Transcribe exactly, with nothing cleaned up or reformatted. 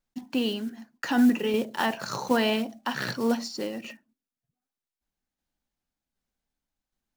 Dîm Cymru ar chwe achlysur.